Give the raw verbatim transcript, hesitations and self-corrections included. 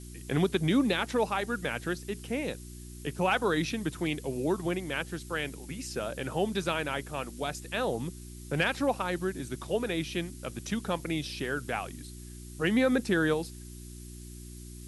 And with the new Natural Hybrid mattress, it can. A collaboration between award-winning mattress brand Leesa and home design icon West Elm, the Natural Hybrid is the culmination of the two companies' shared values: premium materials,